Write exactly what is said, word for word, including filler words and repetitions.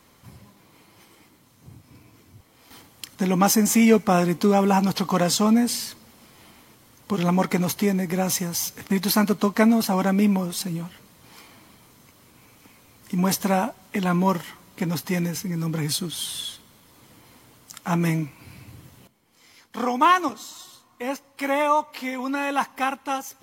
De lo más sencillo, Padre, tú hablas a nuestros corazones por el amor que nos tienes. Gracias. Espíritu Santo, tócanos ahora mismo, Señor, y muestra el amor que nos tienes en el nombre de Jesús. Amén. Romanos es, creo que, una de las cartas